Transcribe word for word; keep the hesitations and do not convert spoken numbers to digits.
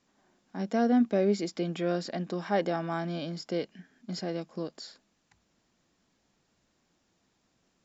I tell them Paris is dangerous and to hide their money instead inside their clothes